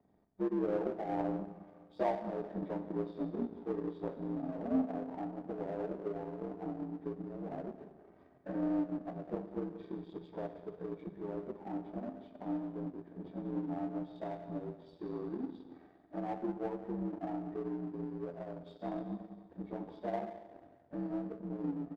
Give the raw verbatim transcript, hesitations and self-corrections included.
video on self-made conjunctival please let me know. I'll comment below or um, give me a like. And uh, feel free to subscribe to the page if you like the content. I'm going to be continuing on this self-made series. And I'll be working on getting the uh, sun conjunct staff and moon.